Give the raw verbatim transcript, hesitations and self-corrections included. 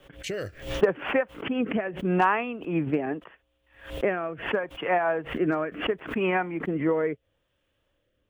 Sure. The fifteenth has nine events, you know, such as, you know, at six p.m. you can enjoy